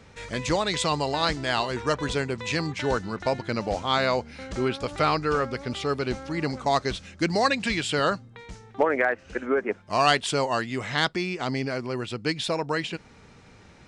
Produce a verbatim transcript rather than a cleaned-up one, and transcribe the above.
And joining us on the line now is Representative Jim Jordan, Republican of Ohio, who is the founder of the Conservative Freedom Caucus. Good morning to you, sir. Morning, guys. Good to be with you. All right, so are you happy? I mean, uh, there was a big celebration.